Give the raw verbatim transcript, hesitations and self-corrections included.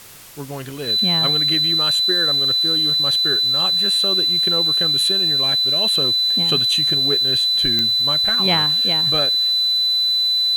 we're going to live. Yeah. I'm going to give you my spirit. I'm going to fill you with my spirit, not just so that you can overcome the sin in your life, but also yeah. so that you can witness to my power. Yeah, yeah. But